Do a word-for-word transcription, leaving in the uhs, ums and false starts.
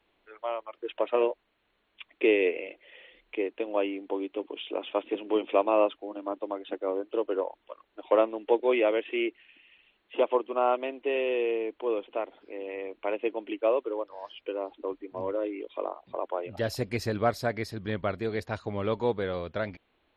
el martes pasado, que que tengo ahí un poquito, pues las fascias un poco inflamadas con un hematoma que se ha quedado dentro, pero bueno, mejorando un poco y a ver si si afortunadamente puedo estar. Eh, parece complicado, pero bueno, vamos a esperar hasta última hora y ojalá, ojalá pueda llegar. Ya sé que es el Barça, que es el primer partido, que estás como loco, pero tranqui.